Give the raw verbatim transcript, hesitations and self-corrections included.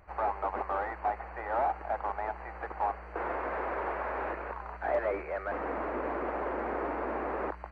From November eight, Mike Sierra, Echo Nancy six one. I had a M S.